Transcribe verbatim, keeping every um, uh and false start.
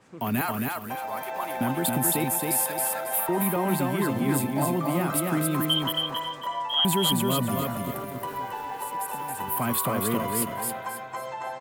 On average, on average members can save forty dollars a year using all of the app's premium. Users love the app. Five-star ratings.